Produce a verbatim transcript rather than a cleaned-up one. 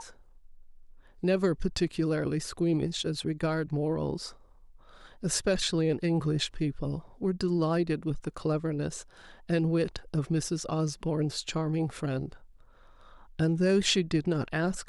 sex. Never particularly squeamish as regard morals, especially in English people, were delighted with the cleverness and wit of Missus Osborne's charming friend, and though she did not ask